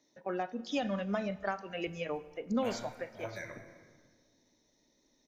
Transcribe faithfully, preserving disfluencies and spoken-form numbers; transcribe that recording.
con la Turchia non è mai entrato nelle mie rotte, non lo so perché.